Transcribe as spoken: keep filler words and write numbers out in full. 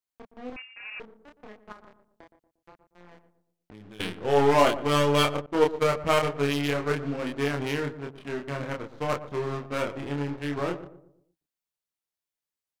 Indeed. All right. Well, uh, of course, uh, part of the uh, reason why you're down here is that you're going to have a site tour of uh, the M M G road.